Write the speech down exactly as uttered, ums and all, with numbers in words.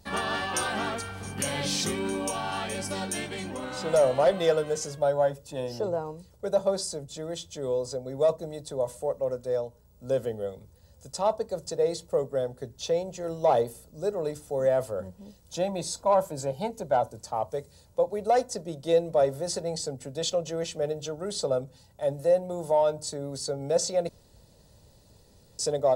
Shalom, I'm Neil and this is my wife Jamie. Shalom. We're the hosts of Jewish Jewels and we welcome you to our Fort Lauderdale living room. The topic of today's program could change your life literally forever. Mm-hmm. Jamie's scarf is a hint about the topic, but we'd like to begin by visiting some traditional Jewish men in Jerusalem and then move on to some Messianic synagogue